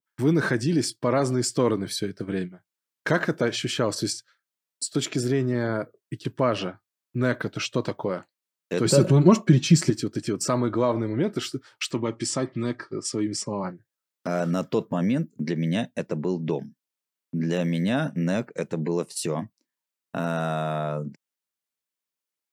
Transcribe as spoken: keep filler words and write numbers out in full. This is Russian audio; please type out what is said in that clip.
вы находились по разные стороны все это время. Как это ощущалось? То есть с точки зрения экипажа, НЭК — это что такое? Это... То есть это вы можете перечислить вот эти вот самые главные моменты, что, чтобы описать НЭК своими словами? А на тот момент для меня это был дом. Для меня НЭК — это было все. А...